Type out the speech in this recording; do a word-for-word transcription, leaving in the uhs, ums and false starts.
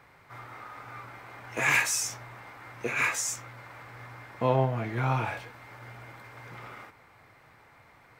Yes. Yes. Oh my God.